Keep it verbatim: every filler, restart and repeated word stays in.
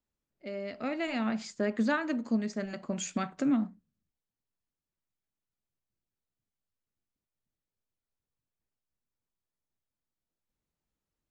Ee, öyle ya işte. Güzel de bu konuyu seninle konuşmak, değil mi?